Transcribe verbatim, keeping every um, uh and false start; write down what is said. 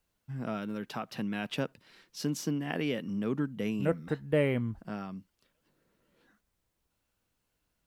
Uh, another top ten matchup. Cincinnati at Notre Dame. Notre Dame. Um,